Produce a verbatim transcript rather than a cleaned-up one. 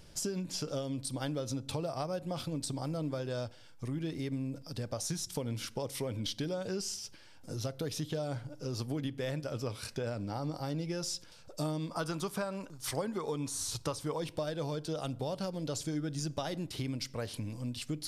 sind. Ähm, zum einen, weil sie eine tolle Arbeit machen und zum anderen, weil der Rüde eben der Bassist von den Sportfreunden Stiller ist. Sagt euch sicher äh, sowohl die Band als auch der Name einiges. Ähm, also insofern freuen wir uns, dass wir euch beide heute an Bord haben und dass wir über diese beiden Themen sprechen. Und ich würde